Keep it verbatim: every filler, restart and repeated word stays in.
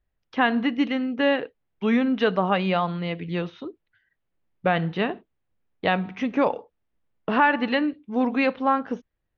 Kendi dilinde duyunca daha iyi anlayabiliyorsun bence. Yani çünkü o- her dilin vurgu yapılan kısmı